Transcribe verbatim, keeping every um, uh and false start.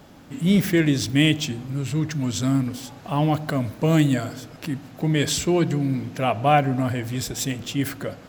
Infelizmente, nos últimos anos, há uma campanha que começou de um trabalho numa revista científica